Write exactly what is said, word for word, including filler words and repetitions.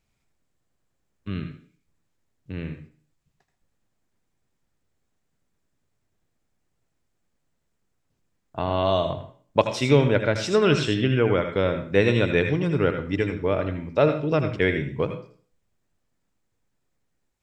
음, 음, 아, 막 지금 약간 신혼을 즐기려고 약간 내년이나 내후년으로 약간 미루는 거야? 아니면 뭐 다른 또 다른 계획이 있는 거야?